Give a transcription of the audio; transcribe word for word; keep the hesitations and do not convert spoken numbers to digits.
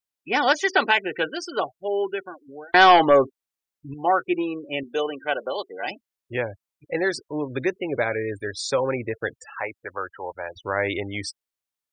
yeah, let's just unpack this, because this is a whole different realm of marketing and building credibility, right? Yeah. And there's, well, the good thing about it is there's so many different types of virtual events, right? And you,